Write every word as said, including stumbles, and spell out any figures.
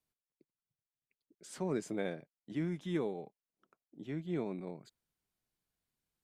そうですね。遊戯王、遊戯王の